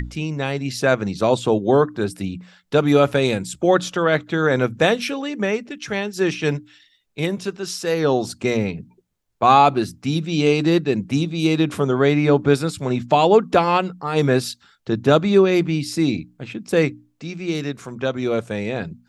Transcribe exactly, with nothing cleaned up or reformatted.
nineteen ninety-seven. He's also worked as the W F A N sports director and eventually made the transition into the sales game. Bob has deviated and deviated from the radio business when he followed Don Imus to W A B C. I should say deviated from W F A N